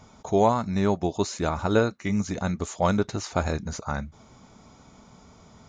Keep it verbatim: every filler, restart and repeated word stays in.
Corps Neo Borussia Halle gingen sie ein befreundetes Verhältnis ein.